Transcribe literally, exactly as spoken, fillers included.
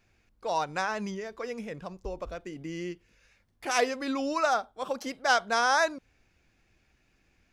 ก่อนหน้านี้ก็ยังเห็นทำตัวปกติดีใครจะไม่รู้ล่ะว่าเขาคิดแบบนั้น